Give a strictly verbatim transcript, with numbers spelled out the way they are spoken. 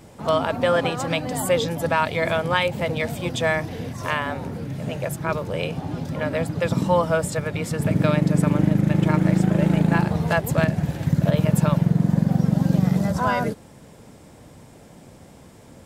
Ability to make decisions about your own life and your future. Um, I think it's probably, you know, there's there's a whole host of abuses that go into someone who's been trafficked, but I think that that's what really hits home. Yeah, and that's why. Um,